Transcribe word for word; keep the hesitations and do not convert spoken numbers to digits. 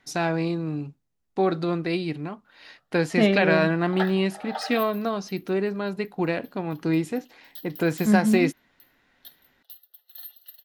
saben por dónde ir, ¿no? Entonces, claro, dan Sí. una mini descripción, no, si tú eres más de curar, como tú dices, entonces haces, Ujú.